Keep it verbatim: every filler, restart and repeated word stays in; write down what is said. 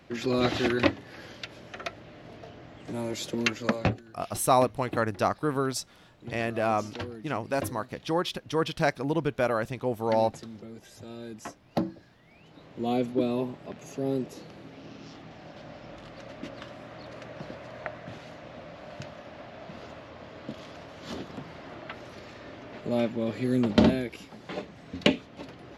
Storage locker. Another storage locker. A solid point guard in Doc Rivers. And, um, you know, that's Marquette. George, Georgia Tech, a little bit better, I think, overall. On both sides. Live well up front. Live well here in the back.